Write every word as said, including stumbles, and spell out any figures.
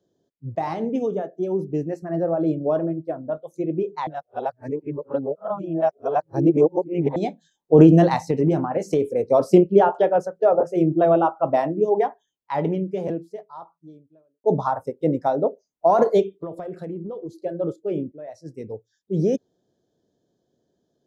Ban भी हो जाती है उस बिजनेस मैनेजर वाले इन्वायरमेंट के अंदर, तो फिर भी ओरिजिनल एसेट्स भी हमारे सेफ रहते हैं। और सिंपली आप क्या कर सकते हो, अगर से एम्प्लॉय वाला आपका बैन भी हो गया, एडमिन के हेल्प से आप ये एम्प्लॉय को बाहर फेंक के निकाल दो और एक प्रोफाइल खरीद लो, उसके अंदर उसको एम्प्लॉय एसेट्स दे दो। तो ये